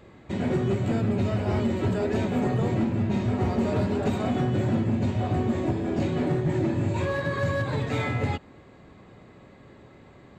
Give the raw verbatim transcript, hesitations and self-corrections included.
देखिए लोग यहाँ खिंचा रहे हैं फोटो माता रानी के साथ।